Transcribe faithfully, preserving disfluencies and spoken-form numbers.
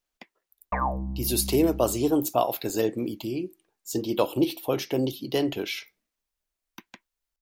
Die Systeme basieren zwar auf derselben Idee, sind jedoch nicht vollständig identisch.